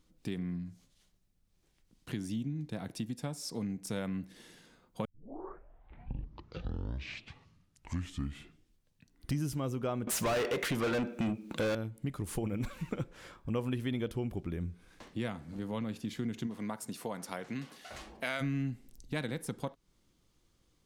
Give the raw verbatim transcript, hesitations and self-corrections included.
dem Präsiden der Activitas und ähm, heute... Richtig. Dieses Mal sogar mit zwei äquivalenten äh, Mikrofonen und hoffentlich weniger Tonproblemen. Ja, wir wollen euch die schöne Stimme von Max nicht vorenthalten. Ähm, ja, der letzte Podcast